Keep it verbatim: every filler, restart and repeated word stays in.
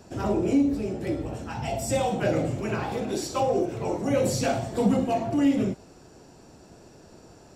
I don't need clean paper. I excel better when I hit the stove. A real chef can whip up three of them.